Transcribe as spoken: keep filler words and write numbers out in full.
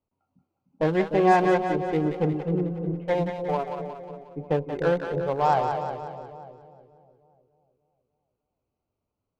Everything on earth is being continually transformed because the earth is alive.